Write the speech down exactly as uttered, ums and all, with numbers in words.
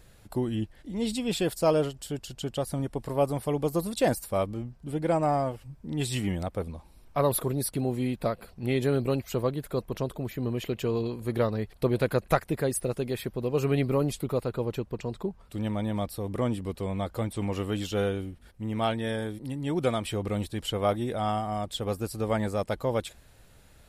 I, i nie zdziwię się wcale, czy, czy, czy czasem nie poprowadzą Falubas do zwycięstwa. Wygrana nie zdziwi mnie na pewno. Adam Skórnicki mówi tak, nie jedziemy bronić przewagi, tylko od początku musimy myśleć o wygranej. Tobie taka taktyka i strategia się podoba, żeby nie bronić, tylko atakować od początku? Tu nie ma, nie ma co bronić, bo to na końcu może wyjść, że minimalnie nie, nie uda nam się obronić tej przewagi, a, a trzeba zdecydowanie zaatakować.